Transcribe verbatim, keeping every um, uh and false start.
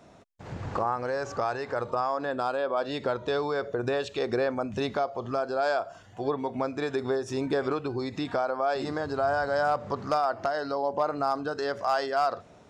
कांग्रेस कार्यकर्ताओं ने नारेबाजी करते हुए प्रदेश के गृह मंत्री का पुतला जलाया। पूर्व मुख्यमंत्री दिग्विजय सिंह के विरुद्ध हुई थी कार्रवाई में जलाया गया पुतला। अट्ठाईस लोगों पर नामजद एफ आई आर।